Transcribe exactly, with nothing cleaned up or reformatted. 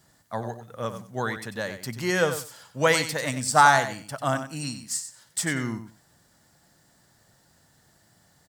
of worry today, to give way to anxiety, to unease, to